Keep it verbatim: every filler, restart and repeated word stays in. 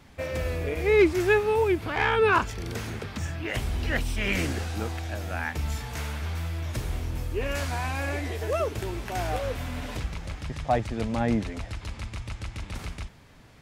This is a forty pounder! Get, get in! Look at that! Yeah, man! Woo. This place is amazing.